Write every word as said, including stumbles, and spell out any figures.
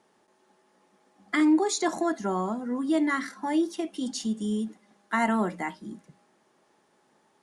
انگشت خود را روی نخهایی که پیچیدید قرار دهید.